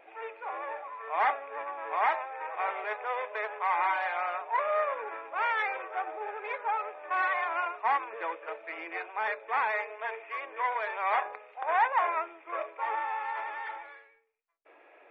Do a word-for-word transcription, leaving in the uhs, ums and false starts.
Up, up, a little bit higher. Oh, my, the moon is on fire. Come, Josephine, in my flying machine going up. Hold on, goodbye.